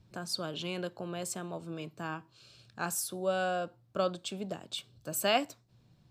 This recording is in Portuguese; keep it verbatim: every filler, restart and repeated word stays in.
a sua agenda, comece a movimentar a sua produtividade, tá certo?